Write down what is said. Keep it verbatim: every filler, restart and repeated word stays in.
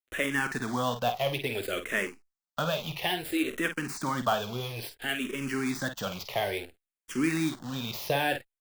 paying out to the world that everything was okay. However, you can see a different story by the wounds and the injuries that Johnny's carrying. It's really, really sad,